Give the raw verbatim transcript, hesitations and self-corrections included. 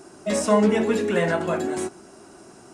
ਇਸ Song ਦੀਆਂ ਕੁਝ ਕੁ ਲਾਈਨਾਂ ਤੁਹਾਡੇ ਨਾਲ